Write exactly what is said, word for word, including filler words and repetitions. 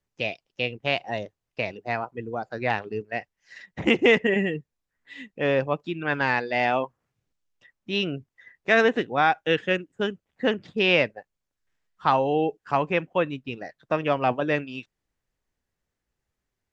แกะแกงแพะอะไรแกะหรือแพะวะไม่รู้ว่าสักอย่างลืมแล้ว เออเพราะกินมานานแล้วจริงก็รู้สึกว่าเออเครื่องเครื่องเครื่องเทศอะเขาเขาเข้มข้นจริงๆแหละต้องยอมรับว่าเรื่องนี้